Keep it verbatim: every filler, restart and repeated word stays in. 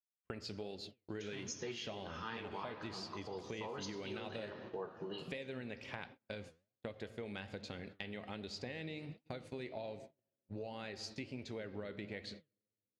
principles really shine. And I hope this is clear for you. Another feather in the cap of Doctor Phil Maffetone and your understanding, hopefully, of why sticking to aerobic exercise